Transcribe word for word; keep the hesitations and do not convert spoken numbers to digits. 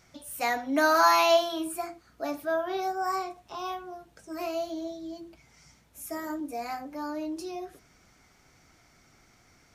Make some noise with a real life aeroplane. Someday I'm going to